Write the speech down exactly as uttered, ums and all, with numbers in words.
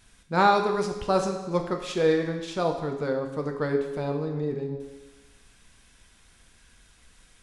Now there was a pleasant look of shade and shelter there for the great family meeting.